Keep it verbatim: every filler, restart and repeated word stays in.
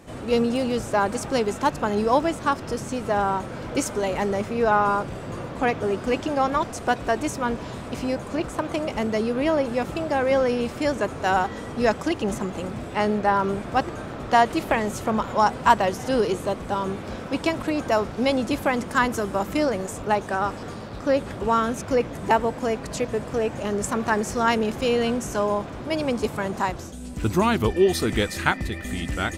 When you use a display with touch button, you always have to see the display and if you are correctly clicking or not. But uh, this one, if you click something and uh, you really, your finger really feels that uh, you are clicking something. And um, what the difference from what others do is that um, we can create uh, many different kinds of uh, feelings, like uh, click once, click, double click, triple click, and sometimes slimy feelings, so many, many different types. The driver also gets haptic feedback